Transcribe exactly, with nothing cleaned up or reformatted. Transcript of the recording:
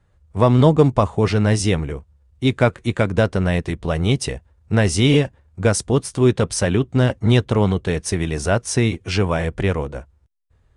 во многом похожи на Землю, и как и когда-то на этой планете, на Зее, господствует абсолютно нетронутая цивилизацией живая природа.